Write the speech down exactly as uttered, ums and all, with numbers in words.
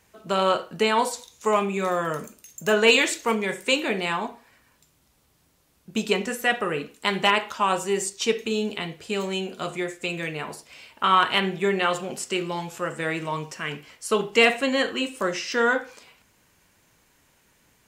the nails from your, the layers from your fingernail begin to separate, and that causes chipping and peeling of your fingernails, uh, and your nails won't stay long for a very long time. So definitely, for sure,